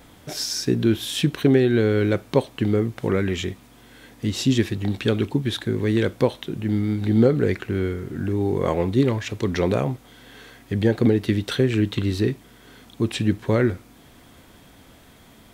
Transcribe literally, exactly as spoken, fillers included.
c'est de supprimer le, la porte du meuble pour l'alléger. Et ici, j'ai fait d'une pierre deux coups, puisque vous voyez la porte du, du meuble avec le, le haut arrondi, là, en chapeau de gendarme. Et bien, comme elle était vitrée, je l'ai utilisée au-dessus du poêle